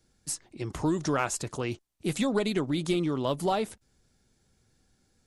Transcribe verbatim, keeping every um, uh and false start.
improve drastically. If you're ready to regain your love life,